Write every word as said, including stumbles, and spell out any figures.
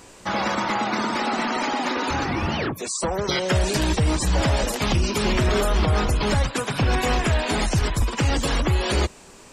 There's so many things that I keep in my mind, like a